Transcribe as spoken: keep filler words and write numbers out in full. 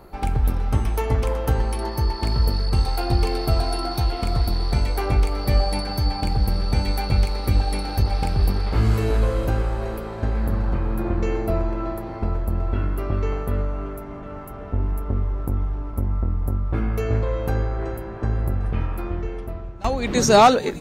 It is all